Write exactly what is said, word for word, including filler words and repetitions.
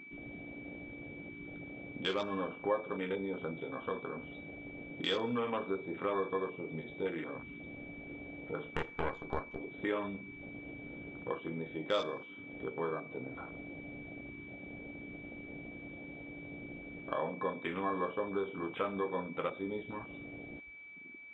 Llevan unos cuatro milenios entre nosotros, y aún no hemos descifrado todos sus misterios respecto a su construcción o significados que puedan tener. ¿Aún continúan los hombres luchando contra sí mismos?